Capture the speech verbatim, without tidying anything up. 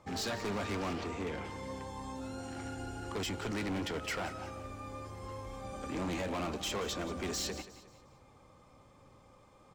Exactly what he wanted to hear. Of course, you could lead him into a trap. But he only had one other choice, and that would be to sit